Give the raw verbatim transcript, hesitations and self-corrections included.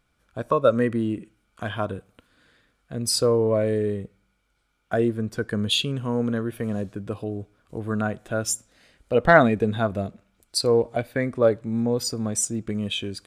I thought that maybe I had it. And so I I even took a machine home and everything, and I did the whole overnight test. But apparently I didn't have that. So I think like most of my sleeping issues